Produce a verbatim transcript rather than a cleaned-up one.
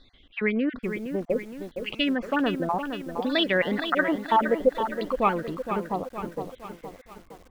He renewed he renewed he renewed he became a son-in-law, and later an ardent advocate of equality for the Palestinians.